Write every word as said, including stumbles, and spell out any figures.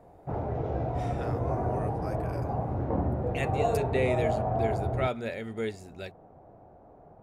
um, more of like a. At the end of the day, there's there's the problem that everybody's like